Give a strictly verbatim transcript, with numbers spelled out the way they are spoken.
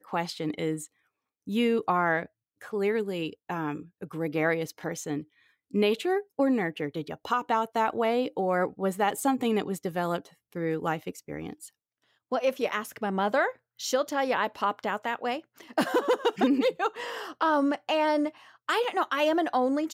question is, you are clearly um, a gregarious person. Nature or nurture? Did you pop out that way, or was that something that was developed through life experience? Well, if you ask my mother, she'll tell you I popped out that way. you know? um, and I don't know. I am an only